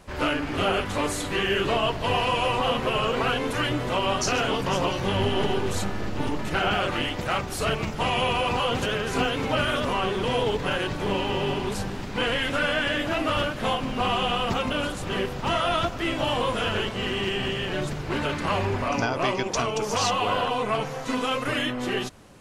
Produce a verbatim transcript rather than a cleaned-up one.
Then let us fill a bottle and drink the health of those who carry caps and badges and wear our low-bed clothes. May they and their commanders live happy all their years, with a tow row, row, row, row, row, row, to the British